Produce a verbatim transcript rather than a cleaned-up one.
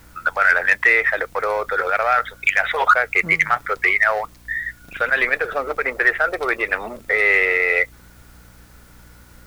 bueno, las lentejas, los porotos, los garbanzos y la soja, que mm. tiene más proteína aún, son alimentos que son súper interesantes porque tienen... Eh,